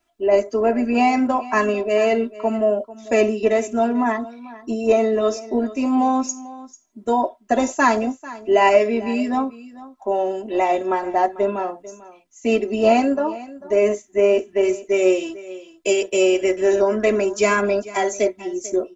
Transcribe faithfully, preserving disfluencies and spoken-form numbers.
la estuve viviendo a nivel como feligres normal y en los últimos dos, tres años la he vivido con la Hermandad de Maús, sirviendo desde, desde, eh, eh, desde donde me llamen al servicio.